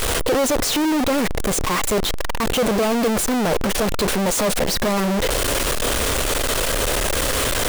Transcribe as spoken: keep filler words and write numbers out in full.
It was extremely dark, this passage, after the blinding sunlight reflected from the sulphurous ground.